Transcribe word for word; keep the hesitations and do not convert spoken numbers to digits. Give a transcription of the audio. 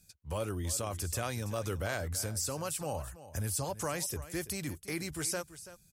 buttery soft Italian leather bags, and so much more. And it's all priced at fifty to eighty percent